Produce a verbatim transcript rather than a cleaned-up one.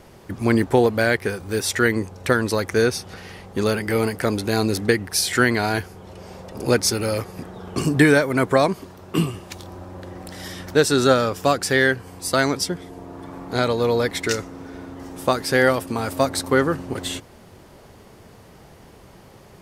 When you pull it back, uh, this string turns like this. You let it go and it comes down. This big string eye lets it uh, do that with no problem. This is a fox hair silencer. I had a little extra fox hair off my fox quiver, which